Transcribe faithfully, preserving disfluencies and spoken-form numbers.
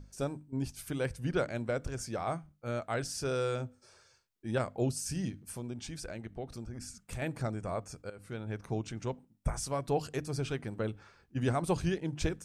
dann nicht vielleicht wieder ein weiteres Jahr äh, als äh, ja, O C von den Chiefs eingebrockt und ist kein Kandidat äh, für einen Head-Coaching-Job. Das war doch etwas erschreckend, weil wir haben es auch hier im Chat